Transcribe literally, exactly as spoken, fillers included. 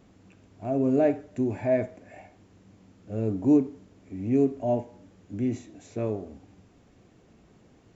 I would like to have a good view of Bissau